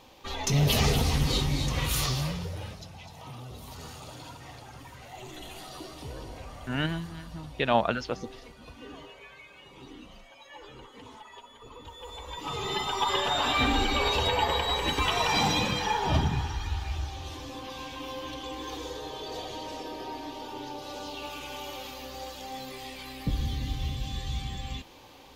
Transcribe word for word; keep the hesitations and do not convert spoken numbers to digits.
Mhm, genau, alles was...